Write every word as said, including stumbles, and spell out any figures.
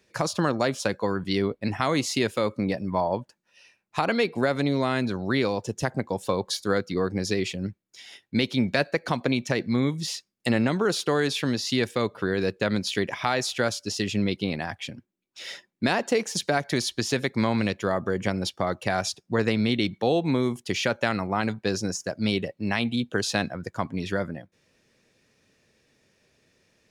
customer lifecycle review and how a C F O can get involved, how to make revenue lines real to technical folks throughout the organization, making bet the company type moves, and a number of stories from his C F O career that demonstrate high stress decision-making in action. Matt takes us back to a specific moment at Drawbridge on this podcast where they made a bold move to shut down a line of business that made ninety percent of the company's revenue.